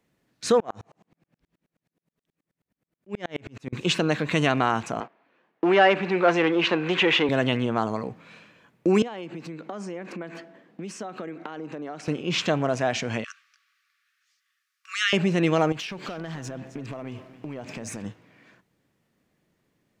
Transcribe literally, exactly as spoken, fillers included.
Szóval, újjáépítünk Istennek a kegyelme által. Újjáépítünk azért, hogy Isten dicsősége legyen nyilvánvaló. Újjáépítünk azért, mert vissza akarjuk állítani azt, hogy Isten van az első helyen. Újjáépíteni valamit sokkal nehezebb, mint valami újat kezdeni.